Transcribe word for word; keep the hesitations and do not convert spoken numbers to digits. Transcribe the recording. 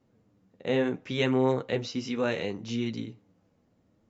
M P M O M C C Y and G A D